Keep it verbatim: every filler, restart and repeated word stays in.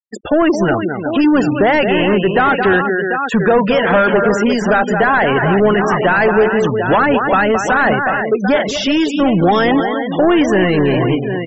poison him. He was begging the doctor to go get her because he's about to die, and he wanted to die with his wife by his side. But yet she's the one poisoning him.